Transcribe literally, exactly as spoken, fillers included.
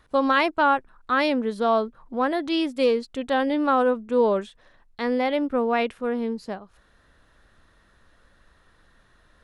For my part, I am resolved one of these days to turn him out of doors and let him provide for himself.